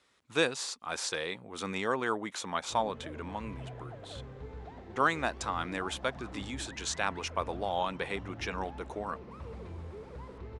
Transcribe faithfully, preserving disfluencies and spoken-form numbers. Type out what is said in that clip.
This, I say, was in the earlier weeks of my solitude among these brutes. During that time, they respected the usage established by the law and behaved with general decorum.